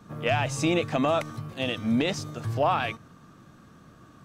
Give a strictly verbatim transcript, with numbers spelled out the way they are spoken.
Yeah, I seen it come up, and it missed the fly.